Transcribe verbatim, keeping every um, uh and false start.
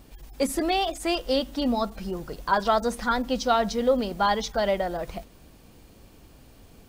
इसमें से एक की मौत भी हो गई। आज राजस्थान के चार जिलों में बारिश का रेड अलर्ट है।